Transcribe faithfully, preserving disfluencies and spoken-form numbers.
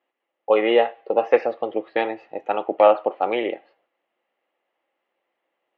Hoy día todas esas construcciones están ocupadas por familias.